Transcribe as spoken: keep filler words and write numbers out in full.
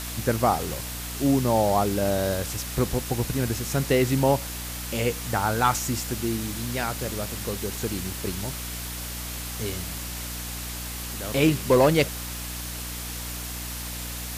intervallo, uno al poco prima del sessantesimo, e dall'assist di Vignato è arrivato il gol di Orsolini, il primo, e, e il Bologna